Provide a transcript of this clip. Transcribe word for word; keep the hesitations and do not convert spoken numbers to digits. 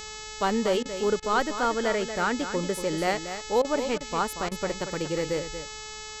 பந்தை ஒரு பாதுகாவலரை தாண்டி கொண்டு செல்ல ஓவர்ஹெட் பாஸ் பயன்படுத்தப்படுகிறது.